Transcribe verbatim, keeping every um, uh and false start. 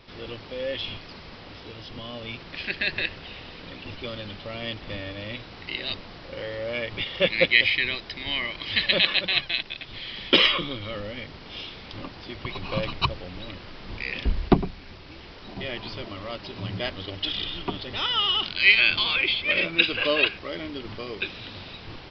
Little fish. Little smallie. He's going in the frying pan, eh? Yep. Alright. I'm gonna get shit out tomorrow. Alright. Let's see if we can bag a couple more. Yeah. Yeah, I just had my rod sitting like that and it was going, I was like, ah! Yeah, oh shit! Right under the boat. Right under the boat.